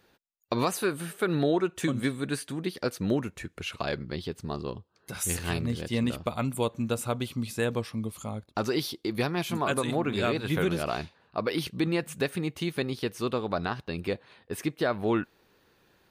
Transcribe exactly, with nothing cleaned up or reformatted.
Aber was für, für ein Modetyp, und wie würdest du dich als Modetyp beschreiben, wenn ich jetzt mal so Das kann ich dir nicht beantworten, das habe ich mich selber schon gefragt. Also ich, wir haben ja schon mal also über ich, Mode geredet, ja, fällt mir gerade ein. Aber ich bin jetzt definitiv, wenn ich jetzt so darüber nachdenke, es gibt ja wohl